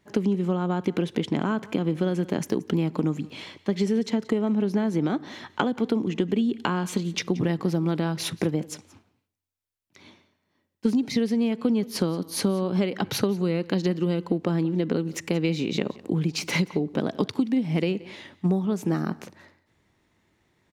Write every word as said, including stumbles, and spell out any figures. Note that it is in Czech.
to v ní vyvolává ty prospěšné látky a vy vylezete a jste úplně jako nový. Takže ze začátku je vám hrozná zima, ale potom už dobrý a srdíčko bude jako za mladá super věc. To zní přirozeně jako něco, co Harry absolvuje každé druhé koupání v Nebelwické věži, že jo? Uhličité koupele. Odkud by Harry mohl znát